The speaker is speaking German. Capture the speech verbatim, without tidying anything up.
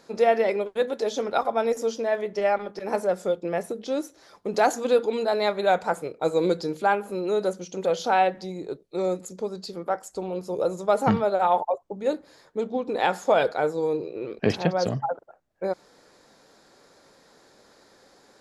der, der ignoriert wird, der schimmelt auch, aber nicht so schnell wie der mit den hasserfüllten Messages. Und das würde rum dann ja wieder passen. Also mit den Pflanzen, ne, dass bestimmter Schall, die äh, zu positivem Wachstum und so. Also sowas haben wir da auch ausprobiert mit gutem Erfolg. Also Echt teilweise. Jetzt so? Ja.